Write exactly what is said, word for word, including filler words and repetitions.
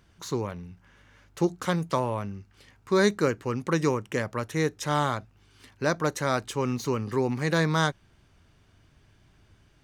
ส่วนทุกขั้นตอนเพื่อให้เกิดผลประโยชน์แก่ประเทศชาติและประชาชนส่วนรวมให้ได้มาก